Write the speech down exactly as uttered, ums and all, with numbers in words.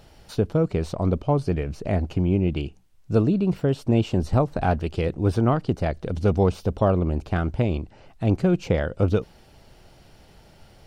to focus on the positives and community. The leading First Nations health advocate was an architect of the Voice to Parliament campaign and co-chair of the